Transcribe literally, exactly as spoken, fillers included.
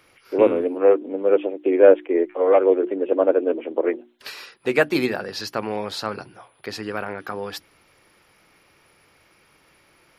y bueno, y numerosas actividades que a lo largo del fin de semana tendremos en Porriño. ¿De qué actividades estamos hablando que se llevarán a cabo este?